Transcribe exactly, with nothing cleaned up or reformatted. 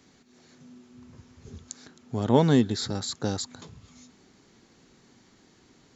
ворона и лиса сказка